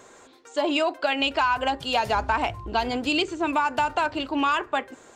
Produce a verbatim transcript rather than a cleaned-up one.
सहयोग करने का आग्रह किया जाता है। गंजम जिले से संवाददाता अखिल कुमार पटना।